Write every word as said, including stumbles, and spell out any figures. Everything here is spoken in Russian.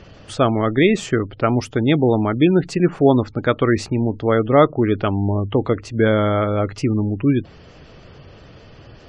самую агрессию, потому что не было мобильных телефонов, на которые снимут твою драку или там то, как тебя активно мутузит.